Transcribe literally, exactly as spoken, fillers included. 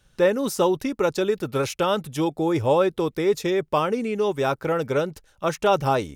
તેનું સૌથી પ્રચલિત દૃષ્ટાંત જો કોઈ હોય તો તે છે પાણિનીનો વ્યાકરણ ગ્રંથ અષ્ટાધાયી.